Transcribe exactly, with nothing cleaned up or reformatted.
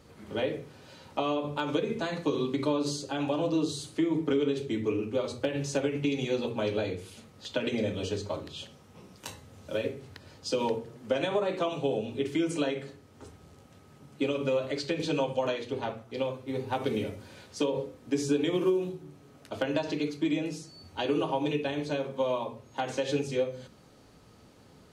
right? Uh, I'm very thankful because I'm one of those few privileged people to have spent seventeen years of my life studying in Aloysius College, right? So whenever I come home, it feels like, you know, the extension of what I used to have, you know, happen here. So this is a new room, a fantastic experience. I don't know how many times I've uh, had sessions here.